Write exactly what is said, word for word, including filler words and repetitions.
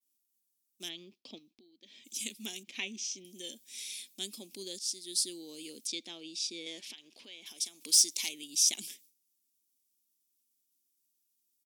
蛮恐怖的，也蛮开心的。蛮恐怖的是，就是我有接到一些反馈，好像不是太理想。